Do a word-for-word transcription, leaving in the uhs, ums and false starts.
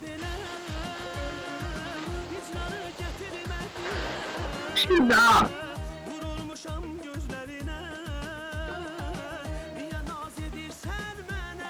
Şimdi ha. Vurulmuşam gözlerine, niye naz edirsen mənə?